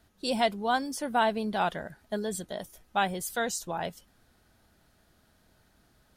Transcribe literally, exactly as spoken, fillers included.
He had one surviving daughter, Elizabeth, by his first wife.